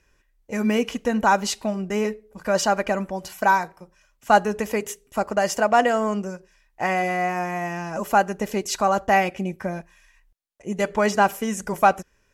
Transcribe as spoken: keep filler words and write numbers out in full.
Eu meio que tentava esconder, porque eu achava que era um ponto fraco, o fato de eu ter feito faculdade trabalhando, é... o fato de eu ter feito escola técnica, e depois na física, o fato